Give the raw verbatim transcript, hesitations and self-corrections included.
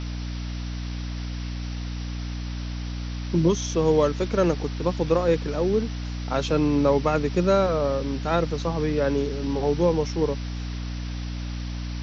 بص، هو الفكرة أنا كنت باخد رأيك الأول، عشان لو بعد كده أنت عارف يا صاحبي يعني الموضوع مشورة.